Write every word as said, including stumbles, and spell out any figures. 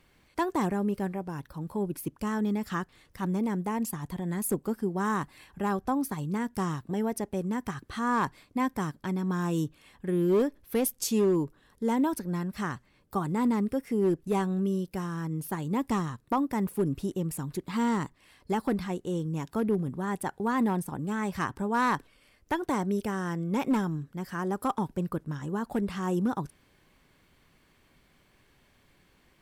ตั้งแต่เรามีการระบาดของโควิด สิบเก้า เนี่ยนะคะคำแนะนำด้านสาธารณสุขก็คือว่าเราต้องใส่หน้ากากไม่ว่าจะเป็นหน้ากากผ้าหน้ากากอนามัยหรือเฟสชิลด์แล้วนอกจากนั้นค่ะก่อนหน้านั้นก็คือยังมีการใส่หน้ากากป้องกันฝุ่น พี เอ็ม สองจุดห้า และคนไทยเองเนี่ยก็ดูเหมือนว่าจะว่านอนสอนง่ายค่ะเพราะว่าตั้งแต่มีการแนะนำนะคะแล้วก็ออกเป็นกฎหมายว่าคนไทยเมื่อออก